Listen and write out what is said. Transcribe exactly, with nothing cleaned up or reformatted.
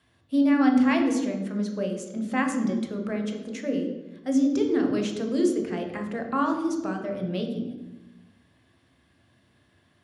He now untied the string from his waist and fastened it to a branch of the tree, as he did not wish to lose the kite after all his bother in making it.